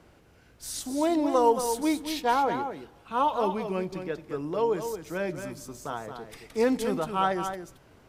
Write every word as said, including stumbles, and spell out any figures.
Swing low, sweet chariot. How are we going to get the lowest dregs of society into the highest